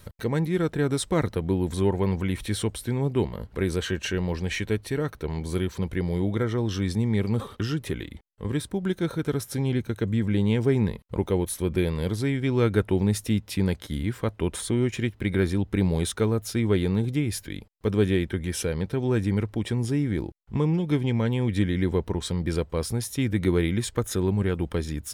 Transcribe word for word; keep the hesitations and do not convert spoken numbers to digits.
Командир отряда «Спарта» был взорван в лифте собственного дома. Произошедшее можно считать терактом, взрыв напрямую угрожал жизни мирных жителей. В республиках это расценили как объявление войны. Руководство ДНР заявило о готовности идти на Киев, а тот, в свою очередь, пригрозил прямой эскалацией военных действий. Подводя итоги саммита, Владимир Путин заявил: «Мы много внимания уделили вопросам безопасности и договорились по целому ряду позиций.